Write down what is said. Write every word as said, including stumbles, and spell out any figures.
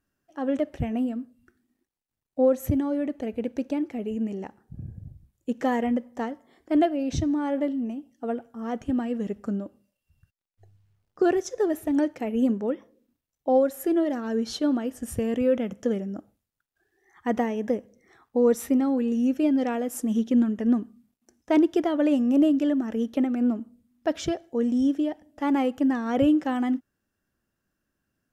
അവളുടെ പ്രണയം ഓർസിനോയോട് പ്രകടിപ്പിക്കാൻ കഴിയുന്നില്ല. ഇക്കാരണത്താൽ തൻ്റെ വേഷമാറലിനെ അവൾ ആദ്യമായി വെറുക്കുന്നു. കുറച്ചു ദിവസങ്ങൾ കഴിയുമ്പോൾ ഓർസിനോ ഒരാവശ്യവുമായി സിസേറിയോയുടെ അടുത്ത് വരുന്നു. അതായത് ഓർസിനോ ഒലീവിയ എന്നൊരാളെ സ്നേഹിക്കുന്നുണ്ടെന്നും തനിക്കിത് അവളെ എങ്ങനെയെങ്കിലും അറിയിക്കണമെന്നും, പക്ഷെ ഒലീവിയ താൻ അയക്കുന്ന ആരെയും കാണാൻ